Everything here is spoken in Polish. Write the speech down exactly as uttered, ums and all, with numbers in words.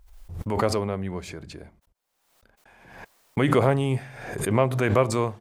bo okazał nam miłosierdzie. Moi kochani, mam tutaj bardzo